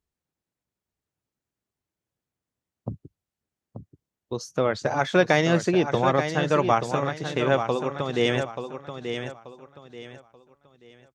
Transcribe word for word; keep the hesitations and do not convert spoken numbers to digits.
বুঝতে পারছি। আসলে কাহিনী হয়েছে কি তোমার হচ্ছে আমি ধরো বার্সেলোনা আছে সেইভাবে ফলো করতাম, ওই এমএস ফলো করতাম, ওই এমএস ফলো করতাম, ওই এমএস ফলো করতাম, ওই এমএস